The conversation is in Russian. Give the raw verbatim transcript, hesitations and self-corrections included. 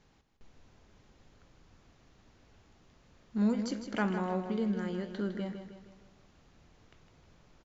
мультик про маугли на ютубе